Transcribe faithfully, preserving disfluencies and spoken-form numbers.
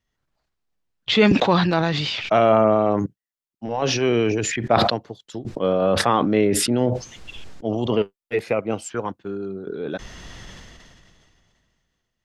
Tu aimes quoi dans la vie? Euh, Moi, je, je suis partant pour tout. Euh, Enfin, mais sinon, on voudrait faire bien sûr un peu